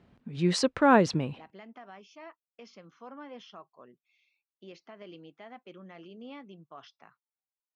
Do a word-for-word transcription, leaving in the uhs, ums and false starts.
You surprise me. La planta baixa és en forma de sòcol i està delimitada per una línia d'imposta.